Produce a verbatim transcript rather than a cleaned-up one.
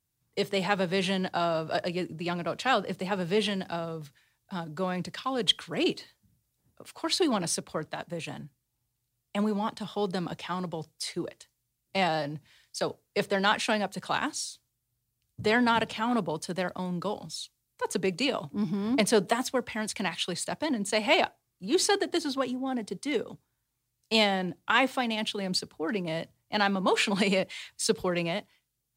if they have a vision of uh, the young adult child, if they have a vision of uh, going to college, great. Of course we want to support that vision. And we want to hold them accountable to it. And so if they're not showing up to class, they're not accountable to their own goals. That's a big deal. Mm-hmm. And so that's where parents can actually step in and say, hey, you said that this is what you wanted to do. And I financially am supporting it, and I'm emotionally supporting it.